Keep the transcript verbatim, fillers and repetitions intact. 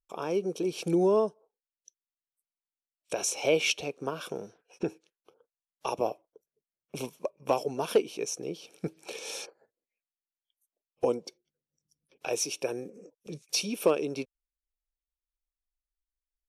eigentlich nur das Hashtag machen. Aber w- warum mache ich es nicht? Und als ich dann tiefer in die